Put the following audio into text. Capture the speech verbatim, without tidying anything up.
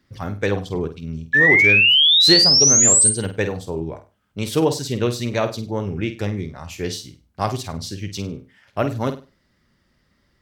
讨厌被动收入的定义，因为我觉得世界上根本没有真正的被动收入啊，你所有事情都是应该要经过努力耕耘啊、学习，然后去尝试去经营，然后你可能会